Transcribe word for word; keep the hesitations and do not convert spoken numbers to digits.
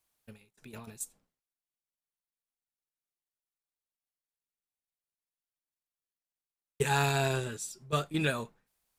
anime, to be honest. Yes, but you know,